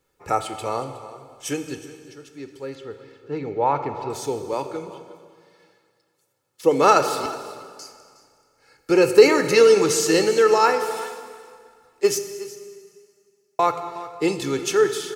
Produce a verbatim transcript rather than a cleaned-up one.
Pastor Tom, shouldn't the church be a place where they can walk and feel so welcomed? From us. But if they are dealing with sin in their life, it's, it's walk into a church